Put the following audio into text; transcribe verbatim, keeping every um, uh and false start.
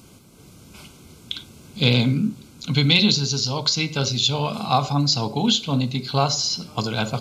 Ähm, bei mir war es so gewesen, dass ich schon Anfang August, als ich die Klasse, oder einfach